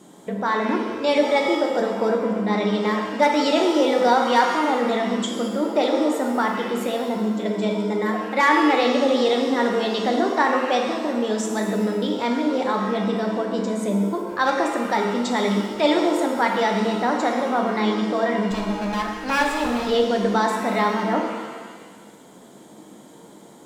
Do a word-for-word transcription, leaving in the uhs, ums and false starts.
పాలన నేడు ప్రతి ఒక్కరూ కోరుకుంటున్నారని అన్నారు. గత ఇరవై ఏళ్లుగా వ్యాపారాలు నిర్వహించుకుంటూ తెలుగుదేశం పార్టీకి సేవలు అందించడం జరిగిందన్నారు. రానున్న రెండు వేల ఇరవై నాలుగు ఎన్నికల్లో తాను పెద్దాపురం నియోజకవర్గం నుండి ఎమ్మెల్యే అభ్యర్థిగా పోటీ చేసేందుకు అవకాశం కల్పించాలని తెలుగుదేశం పార్టీ అధినేత చంద్రబాబు నాయుడిని కోరడం జరిగిందన్నారు. మాజీ ఎమ్మెల్యే గొడ్డు భాస్కర్ రామారావు